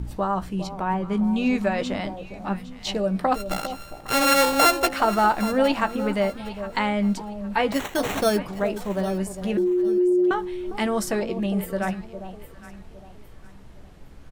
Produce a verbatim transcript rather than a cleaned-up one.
It's while for you to buy the new version of Chill and Prosper. I love the cover. I'm really happy with it, and I just feel so grateful that I was given, and also it means that I